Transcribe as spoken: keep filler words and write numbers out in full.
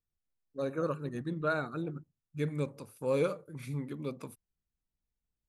بعد كده رحنا جايبين بقى يا معلم، جبنا الطفايه جبنا الطفايه